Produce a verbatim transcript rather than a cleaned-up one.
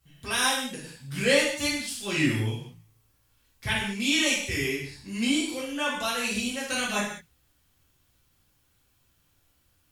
planned great things for you. కానీ మీరైతే మీకున్న బలహీనతను బట్టి